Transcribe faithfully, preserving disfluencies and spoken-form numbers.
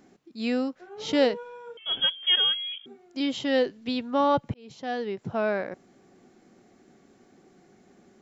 You should you should be more patient with her.